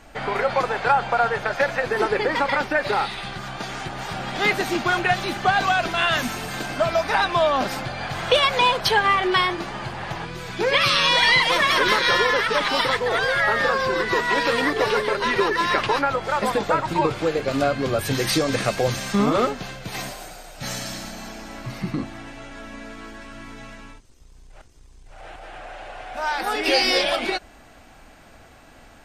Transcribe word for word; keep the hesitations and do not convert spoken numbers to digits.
Corrió por detrás para deshacerse de la defensa francesa. ¡Ese sí fue un gran disparo, Armand! ¡Lo logramos! ¡Bien hecho, Armand! El marcador es tres contra dos. Han transcurrido siete minutos del partido y Japón ha logrado este partido gol. Puede ganarlo la selección de Japón. ¿Ah? Muy bien.